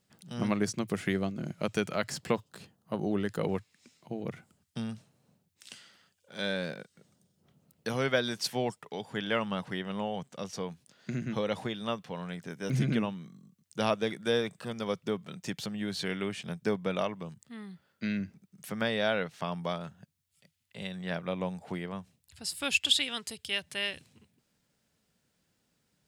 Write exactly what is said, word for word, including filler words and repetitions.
Mm. När man lyssnar på skivan nu. Att det är ett axplock av olika år. år. Mm. Eh, jag har ju väldigt svårt att skilja de här skivorna åt. Alltså mm. höra skillnad på dem riktigt. Jag tycker mm. de... Det, hade, det kunde vara ett dubbel, typ som User Illusion, ett dubbelalbum. Mm. Mm. För mig är det fan bara en jävla lång skiva. Fast första skivan tycker jag att det